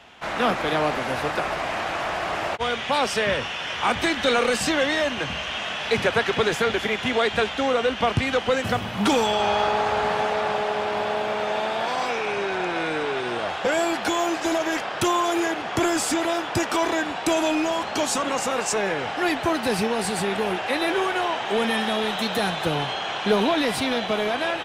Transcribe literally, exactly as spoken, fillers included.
No esperaba otro resultado. Buen pase. Atento, la recibe bien. Este ataque puede ser definitivo a esta altura del partido. Pueden cambiar. ¡Gol! El gol de la victoria. Impresionante. Corren todos locos a abrazarse. No importa si vos haces el gol en el uno o en el noventa y tanto. Los goles sirven para ganar.